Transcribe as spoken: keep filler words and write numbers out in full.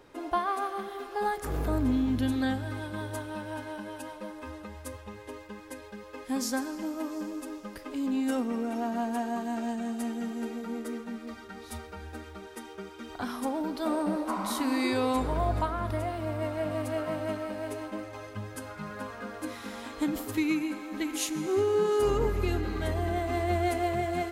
By like thunder now, as I look in your eyes, I hold on to your body and feel each move you make.